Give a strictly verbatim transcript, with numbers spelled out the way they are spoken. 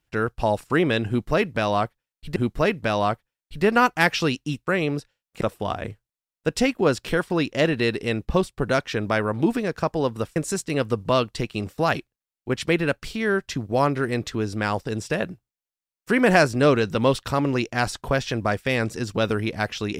actor Paul Freeman, who played Belloq, he, who played Belloq, he did not actually eat frames the fly. The take was carefully edited in post-production by removing a couple of the consisting of the bug taking flight, which made it appear to wander into his mouth instead. Freeman has noted the most commonly asked question by fans is whether he actually